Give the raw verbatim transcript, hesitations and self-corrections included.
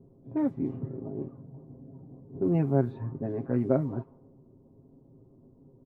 trafił. No nie w Warszawie, tam jakaś baba.